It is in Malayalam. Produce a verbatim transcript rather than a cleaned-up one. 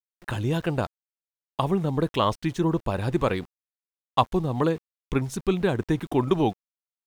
കളിയാക്കണ്ട. അവൾ നമ്മടെ ക്ലാസ് ടീച്ചറോട് പരാതി പറയും, അപ്പൊ നമ്മളെ പ്രിൻസിപ്പലിന്റെ അടുത്തേക്ക് കൊണ്ടുപോകും.